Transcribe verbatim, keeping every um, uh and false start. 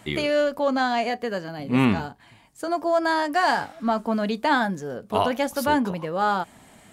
っていうコーナーやってたじゃないですか、うん、そのコーナーが、まあ、このリターンズポッドキャスト番組では